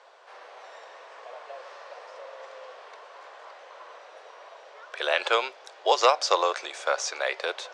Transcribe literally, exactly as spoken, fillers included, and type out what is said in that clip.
Pilentum was absolutely fascinated